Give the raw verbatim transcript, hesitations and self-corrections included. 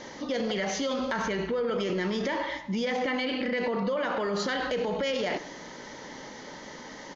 y admiración hacia el pueblo vietnamita, Díaz-Canel recordó la colosal epopeya